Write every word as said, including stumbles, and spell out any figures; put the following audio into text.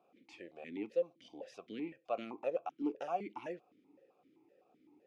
too many of them, possibly. But um, I, I, I